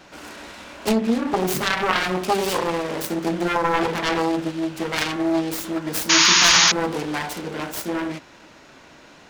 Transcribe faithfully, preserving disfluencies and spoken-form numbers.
In più pensavo anche, eh, sentendo le parole di Giovanni sul significato della celebrazione